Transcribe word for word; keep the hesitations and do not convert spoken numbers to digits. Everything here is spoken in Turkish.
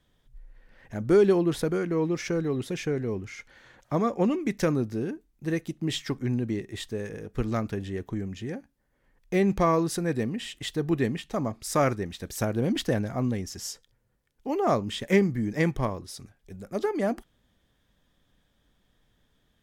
Yani böyle olursa böyle olur, şöyle olursa şöyle olur. Ama onun bir tanıdığı direkt gitmiş çok ünlü bir işte pırlantacıya, kuyumcuya. En pahalısı ne demiş? İşte bu demiş. Tamam, sar demiş. Tabii sar dememiş de yani anlayın siz. Onu almış ya, en büyüğün, en pahalısını. Adam ya